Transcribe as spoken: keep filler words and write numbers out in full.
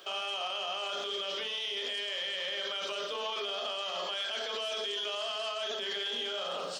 नबी है मैं बतौला मैं अकबर दी लाज ते गईया